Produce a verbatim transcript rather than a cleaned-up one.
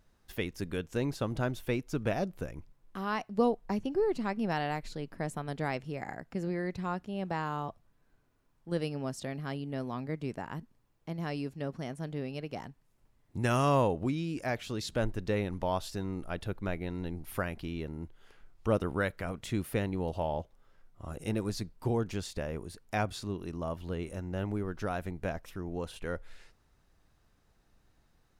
fate's a good thing. Sometimes fate's a bad thing. I well, I think we were talking about it actually, Chris, on the drive here, because we were talking about living in Worcester and how you no longer do that and how you have no plans on doing it again. No, we actually spent the day in Boston. I took Megan and Frankie and brother Rick out to Faneuil Hall, uh, and it was a gorgeous day. It was absolutely lovely. And then we were driving back through Worcester.